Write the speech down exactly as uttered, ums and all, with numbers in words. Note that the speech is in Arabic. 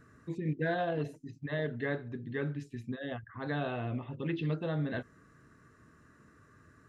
الموسم ده استثنائي بجد بجد استثنائي، يعني حاجه ما حصلتش مثلا من